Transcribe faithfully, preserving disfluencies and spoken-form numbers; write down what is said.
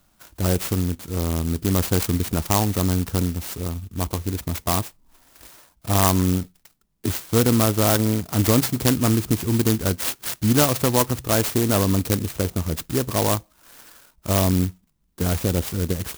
da jetzt schon mit, äh, mit Demarshell schon ein bisschen Erfahrung sammeln können. Das äh, macht auch jedes Mal Spaß. Ähm, ich würde mal sagen, ansonsten kennt man mich nicht unbedingt als Spieler aus der Warcraft drei Szene, aber man kennt mich vielleicht noch als Bierbrauer. Ähm, da ist ja das, äh, der Ex-